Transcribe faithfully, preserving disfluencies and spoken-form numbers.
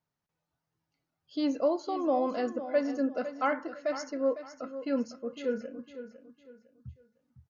He is also known as the president of Arctic Festival of Films for Children.